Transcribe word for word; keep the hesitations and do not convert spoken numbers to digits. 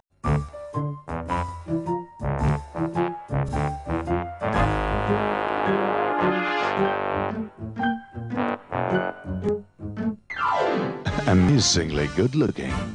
Amazingly good looking.